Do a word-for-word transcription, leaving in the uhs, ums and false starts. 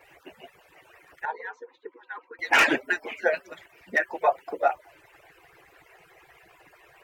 Ale já jsem ještě pořád chodil na koncertu jako babku.